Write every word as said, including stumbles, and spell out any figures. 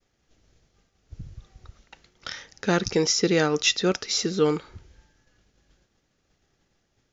каркин сериал четвертый сезон